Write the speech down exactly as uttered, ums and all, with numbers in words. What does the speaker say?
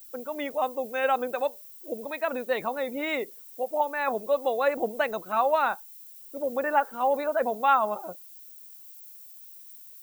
มันก็มีความสุขในระดับหนึ่งแต่ว่าผมก็ไม่กล้าปฏิเสธเขาไงพี่เพราะพ่อแม่ผมก็บอกว่าให้ผมแต่งกับเขาอะคือผมไม่ได้รักเขาพี่เข้าใจผมเปล่าอะ